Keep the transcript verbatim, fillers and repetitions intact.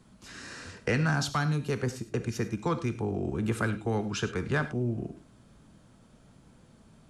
Ένα σπάνιο και επιθετικό τύπου εγκεφαλικό όγκου σε παιδιά που